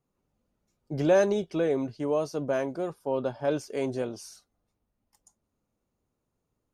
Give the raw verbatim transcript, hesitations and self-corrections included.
Gilani claimed he was a banker for the Hells Angels.